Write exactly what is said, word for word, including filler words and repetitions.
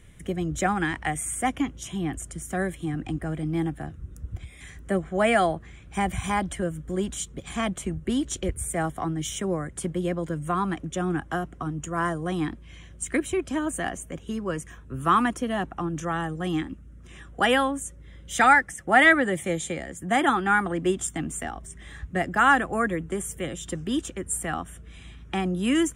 giving Jonah a second chance to serve him and go to Nineveh. The whale have had to have bleached, had to beach itself on the shore to be able to vomit Jonah up on dry land. Scripture tells us that he was vomited up on dry land. Whales, sharks, whatever the fish is, they don't normally beach themselves. But God ordered this fish to beach itself and use